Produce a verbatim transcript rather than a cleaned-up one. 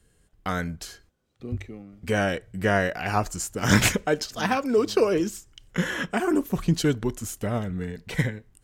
And don't kill me, guy. Guy, I have to stand. I just, I have no choice. I have no fucking choice but to stand, man.